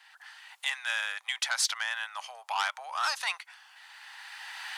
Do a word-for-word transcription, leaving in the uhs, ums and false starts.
in the New Testament and the whole Bible. I think